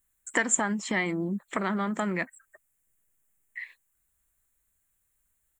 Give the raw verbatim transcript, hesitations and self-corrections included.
Mister Sunshine. Pernah nonton nggak?